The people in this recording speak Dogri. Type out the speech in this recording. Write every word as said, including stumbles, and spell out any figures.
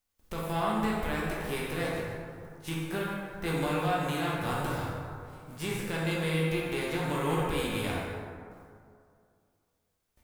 तूफान दे परैंत्त खेतरै च चिक्कड़ ते मलबा निरा गंद हा, जिस कन्नै मेरे ढिड्डै च मरोड़ पेई गेआ।